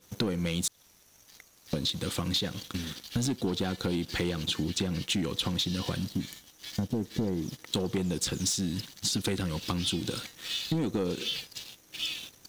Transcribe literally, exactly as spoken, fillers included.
对每一次转型的方向，嗯，但是国家可以培养出这样具有创新的环境，那这对周边的城市是非常有帮助的。因为有个